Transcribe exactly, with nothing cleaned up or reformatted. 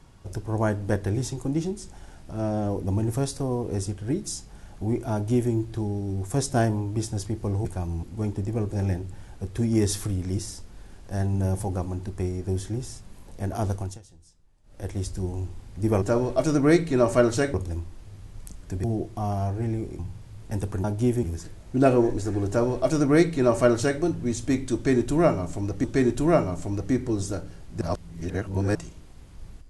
To provide better leasing conditions, uh, the manifesto as it reads, we are giving to first-time business people who come going to develop their land a two years free lease, and uh, for government to pay those lease and other concessions, at least to develop. So after the break, in our final segment, them to be who are really entrepreneurs giving. Mister Bulatawa. After the break, in our final segment, we speak to Pede Turanga from the Pede Turanga from the People's uh, the